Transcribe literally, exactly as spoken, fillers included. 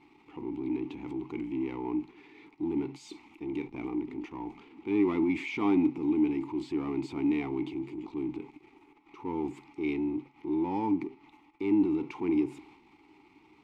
probably need to have a look at a video on limits and get that under control. But anyway, we've shown that the limit equals zero, and so now we can conclude that twelve n log n to the twentieth